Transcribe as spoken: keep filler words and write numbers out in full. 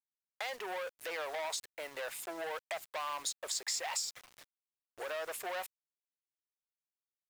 and or they are lost in their four F-bombs of success. What are the four F